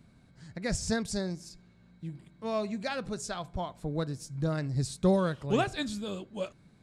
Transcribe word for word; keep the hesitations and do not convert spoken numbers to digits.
I guess Simpsons. You well, you got to put South Park for what it's done historically. Well, that's interesting. What